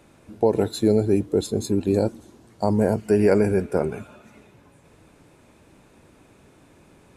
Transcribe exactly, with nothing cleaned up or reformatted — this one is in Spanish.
Por reacciones de hipersensibilidad a materiales dentales.